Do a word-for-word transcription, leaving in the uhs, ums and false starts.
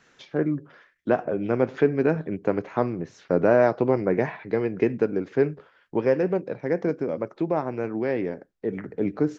حلو. لا انما الفيلم ده انت متحمس، فده يعتبر نجاح جامد جدا للفيلم. وغالبا الحاجات اللي بتبقى مكتوبة عن الرواية ال- القصة